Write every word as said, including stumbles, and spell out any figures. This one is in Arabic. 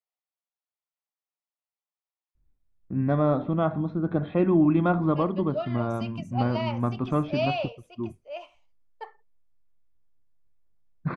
انما صنع في مصر ده كان حلو وليه مغزى كانت برضو، بس بتقول له ما سيكس، قال ما لها ما سيكس انتشرش بنفس ايه، سيكس الاسلوب. ايه.